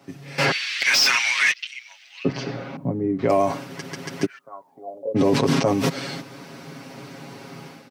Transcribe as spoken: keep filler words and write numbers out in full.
Számomra egy ima volt, amíg a gondolkodtam.